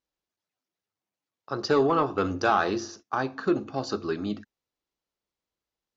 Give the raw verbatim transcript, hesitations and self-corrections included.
Until one of them dies, I couldn't possibly meet